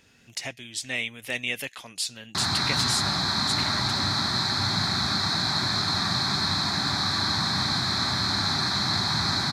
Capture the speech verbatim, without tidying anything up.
Tebu's name with any other consonant to get a Star Wars character.